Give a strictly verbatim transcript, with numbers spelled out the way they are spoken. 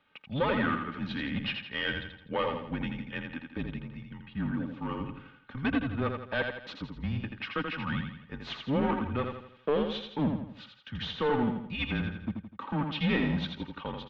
liar of his age, and, while winning and defending the imperial throne, committed enough acts of mean treachery and swore enough false oaths to startle even the courtiers of Constantinople.